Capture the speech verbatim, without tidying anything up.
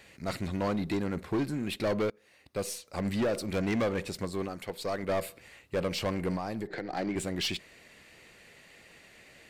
nach, nach neuen Ideen und Impulsen. Und ich glaube, das haben wir als Unternehmer, wenn ich das mal so in einem Topf sagen darf, ja dann schon gemein. Wir können einiges an Geschichten